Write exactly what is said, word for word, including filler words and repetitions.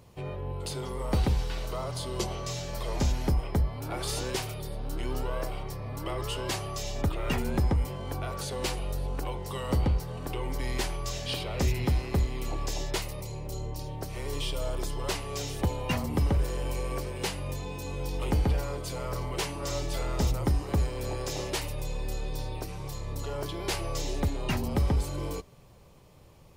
Till I'm about to come, I see you are about to climb. Axel, oh girl, don't be shy. Hey, shot is what I'm here for. I'm ready. When you downtown, when I'm around town, I'm ready. Girl, just let me know what's good.